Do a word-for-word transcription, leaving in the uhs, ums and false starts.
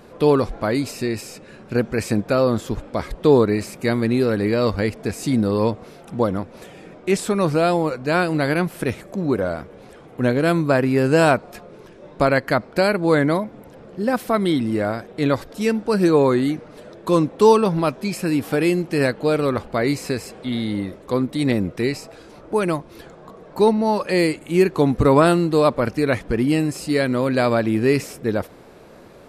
todos los países representados en sus pastores que han venido delegados a este sínodo. Bueno, eso nos da, da una gran frescura, una gran variedad para captar, bueno, la familia en los tiempos de hoy, con todos los matices diferentes de acuerdo a los países y continentes. Bueno, cómo eh, ir comprobando a partir de la experiencia, ¿no?, la validez de la